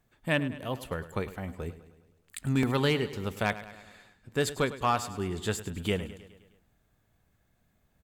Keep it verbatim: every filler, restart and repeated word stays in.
and elsewhere, quite frankly. And we relate it to the fact that this quite possibly is just the beginning.